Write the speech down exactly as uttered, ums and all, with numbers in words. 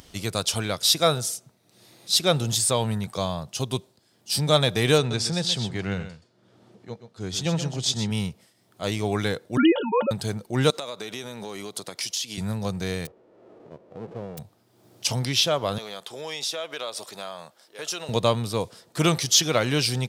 이게 다 전략, 시간 시간 눈치 싸움이니까 저도 중간에 내렸는데 스네치 무게를 그 신영준 코치님이 아 이거 원래 올렸다가 내리는 거 이것도 다 규칙이 있는 건데 정규 시합 아니고 그냥 동호인 시합이라서 그냥 해주는 거다 하면서 그런 규칙을 알려주니까